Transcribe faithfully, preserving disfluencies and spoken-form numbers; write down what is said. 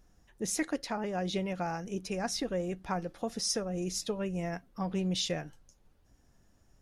Le secrétariat général était assuré par le professeur et historien Henri Michel.